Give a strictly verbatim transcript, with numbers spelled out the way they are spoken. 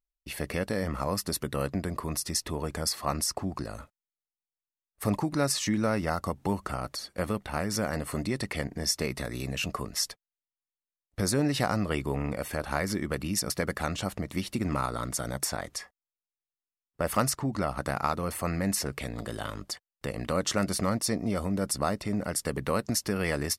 Ich verkehrte im Haus des bedeutenden Kunsthistorikers Franz Kugler. Von Kuglers Schüler Jakob Burckhardt erwirbt Heise eine fundierte Kenntnis der italienischen Kunst. Persönliche Anregungen erfährt Heise überdies aus der Bekanntschaft mit wichtigen Malern seiner Zeit. Bei Franz Kugler hat er Adolf von Menzel kennengelernt, der im Deutschland des neunzehnten Jahrhunderts weithin als der bedeutendste Realist